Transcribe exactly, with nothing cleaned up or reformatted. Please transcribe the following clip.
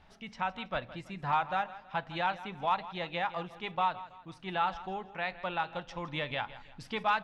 उसकी छाती पर किसी धारदार हथियार से वार किया गया और उसके बाद उसकी लाश को ट्रैक पर लाकर छोड़ दिया गया। उसके बाद